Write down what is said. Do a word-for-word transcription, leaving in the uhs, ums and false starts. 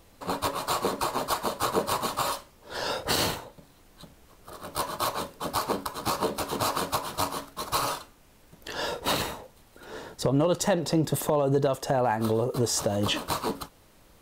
So I'm not attempting to follow the dovetail angle at this stage.